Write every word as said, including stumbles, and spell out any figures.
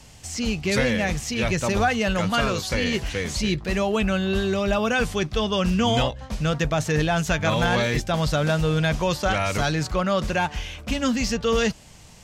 Sí, que sí, vengan, sí, que se vayan los cansados, malos, sí, sí, sí, sí, pero bueno, lo laboral fue todo no, no, no te pases de lanza, carnal, no, estamos hablando de una cosa, claro. Sales con otra. ¿Qué nos dice todo esto?